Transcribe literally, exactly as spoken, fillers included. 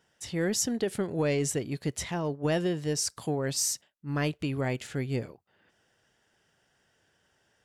Here are some different ways that you could tell whether this course might be right for you.